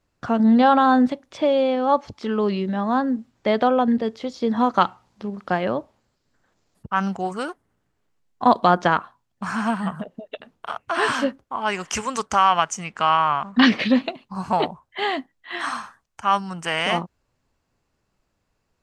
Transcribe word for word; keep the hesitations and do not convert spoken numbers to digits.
강렬한 색채와 붓질로 유명한 네덜란드 출신 화가 누굴까요? 반 고흐? 어, 맞아. 아, 이거 기분 좋다, 맞히니까. 아, 그래? 어, 다음 문제. 좋아.